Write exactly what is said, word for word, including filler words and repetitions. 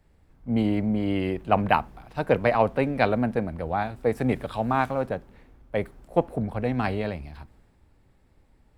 มีมีลำดับถ้าเกิดไปเอาติ้งกันแล้วมันจะเหมือนกับว่าไปสนิทกับเขามากแล้วเราจะไปควบคุมเขาได้ไหมอะไรอย่างเงี้ยครับ